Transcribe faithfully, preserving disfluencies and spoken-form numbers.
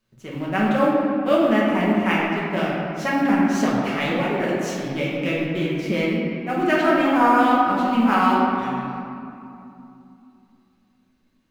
节目当中，我们来谈谈这个香港小台湾的起源跟变迁。那副教授您好，老师您好。